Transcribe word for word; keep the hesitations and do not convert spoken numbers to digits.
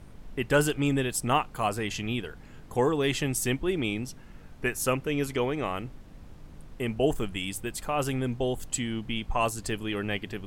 It doesn't mean that it's not causation either. Correlation simply means that something is going on in both of these that's causing them both to be positively or negatively